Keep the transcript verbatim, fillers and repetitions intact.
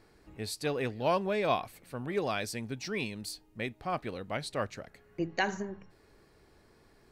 is still a long way off from realizing the dreams made popular by Star Trek. It doesn't